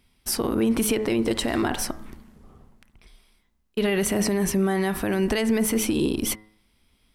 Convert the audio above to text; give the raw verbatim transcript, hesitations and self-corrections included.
veintisiete, veintiocho de marzo. Y regresé hace una semana. Fueron tres meses y